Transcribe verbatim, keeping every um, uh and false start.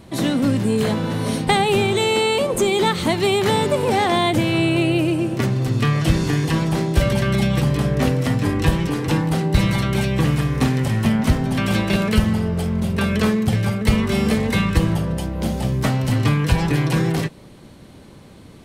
جهودية هايلي انت لحبيبة ديالي